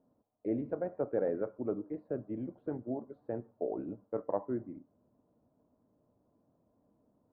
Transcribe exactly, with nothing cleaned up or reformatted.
Elisabetta Teresa fu la duchessa di Luxembourg-Saint-Pol per proprio diritto.